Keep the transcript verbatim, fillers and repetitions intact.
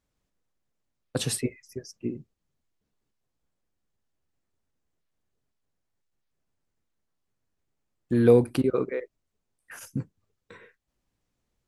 अच्छा, C S S की। लोग की हो गए।